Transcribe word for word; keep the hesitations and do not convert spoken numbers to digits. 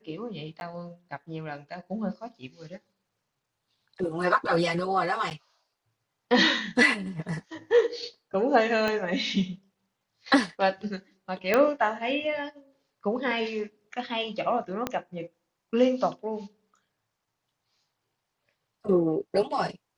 kiểu như vậy tao gặp nhiều lần tao cũng hơi khó chịu rồi đó. Trường mày bắt đầu già nua rồi đó mày. Cũng hơi hơi mày. Mà, mà kiểu tao thấy cũng hay, có hay chỗ là tụi nó cập nhật liên tục luôn. Ừ đúng rồi,